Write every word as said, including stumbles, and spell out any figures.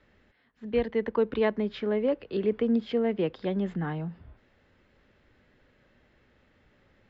Сбер, ты такой приятный человек или ты не человек, я не знаю.